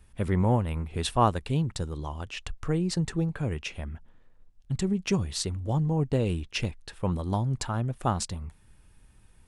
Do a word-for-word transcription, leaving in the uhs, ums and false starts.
Every morning his father came to the lodge to praise and to encourage him, and to rejoice in one more day checked from the long time of fasting.